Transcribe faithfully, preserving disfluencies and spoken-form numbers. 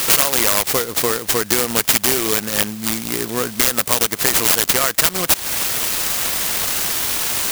all of y'all for, for, for doing what you do, and, and you, being the public officials that you are. Tell me what...